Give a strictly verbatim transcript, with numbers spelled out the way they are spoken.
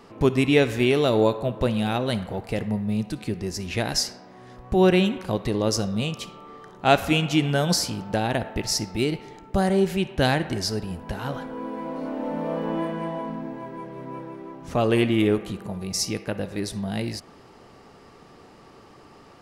Poderia vê-la ou acompanhá-la em qualquer momento que o desejasse, porém, cautelosamente, a fim de não se dar a perceber para evitar desorientá-la. Falei-lhe eu que convencia cada vez mais